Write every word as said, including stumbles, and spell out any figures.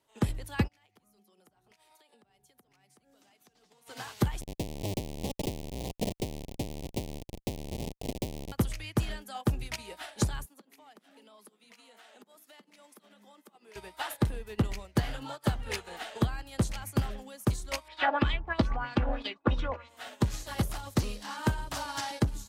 Wir tragen Nikes und so ne Sachen, trinken Weinchen zum Einstieg, bereit für eine große Nacht. Reicht zu spät, die dann saufen wir Bier. Die Straßen sind voll, genauso wie wir. Im Bus werden Jungs ohne Grund vermöbelt. Was pöbeln, du Hund? Deine Mutter pöbelt. Oranienstraße noch ein Whisky-Schluck. Ich hab am Einkaufswagen und leg mich los. Scheiß auf die Arbeit.